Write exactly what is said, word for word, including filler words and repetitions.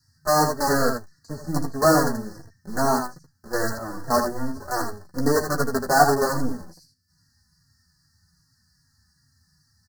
of their continued dwellings, not their um, Chaldeans. Um, you may have heard of the Babylonians.